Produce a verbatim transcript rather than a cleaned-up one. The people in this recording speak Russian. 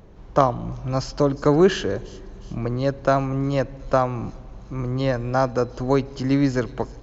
Там, настолько выше. Мне там нет, там мне надо твой телевизор показать.